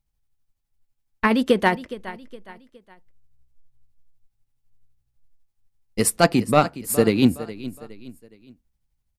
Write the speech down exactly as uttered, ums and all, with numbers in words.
Ariketak. Ez dakit ba zer egin.